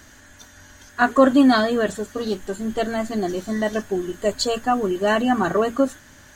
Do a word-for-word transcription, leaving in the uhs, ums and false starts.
Ha coordinado diversos proyectos internacionales en la República Checa, Bulgaria, Marruecos.